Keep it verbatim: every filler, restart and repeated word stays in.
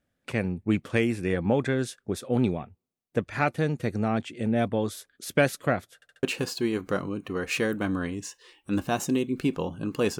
can replace their motors with only one. The patent technology enables spacecraft. Rich history of Brentwood to our shared memories and the fascinating people and places